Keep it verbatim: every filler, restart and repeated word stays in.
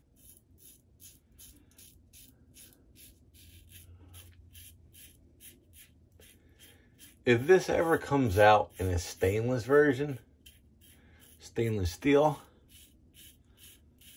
If this ever comes out in a stainless version, stainless steel,